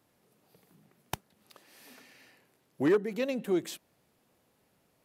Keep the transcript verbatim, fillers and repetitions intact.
We are beginning to experience